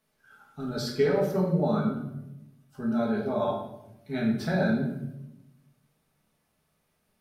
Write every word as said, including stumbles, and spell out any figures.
On a scale from one, for not at all, and ten,